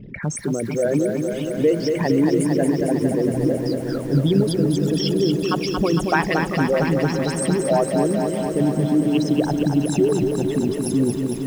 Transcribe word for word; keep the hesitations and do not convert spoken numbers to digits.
Customer Journey, welche Kanäle sind damit dran und wie muss man diese verschiedenen Touchpoints bei einer Kampagne zuordnen, damit man die richtige Attribution natürlich